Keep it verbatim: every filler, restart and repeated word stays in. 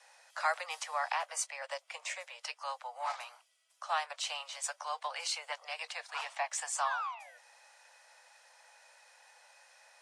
carbon into our atmosphere that contribute to global warming. Climate change is a global issue that negatively affects us all.